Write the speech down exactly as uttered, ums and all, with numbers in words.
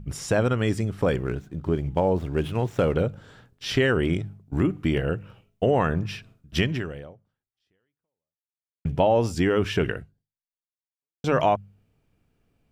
in seven amazing flavors, including Ball's Original Soda, Cherry, Root Beer, Orange, Ginger Ale, and Ball's Zero Sugar. These are all